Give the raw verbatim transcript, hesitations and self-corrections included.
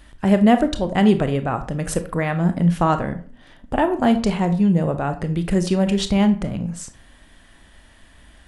I have never told anybody about them except Grandma and Father, but I would like to have you know about them because you understand things.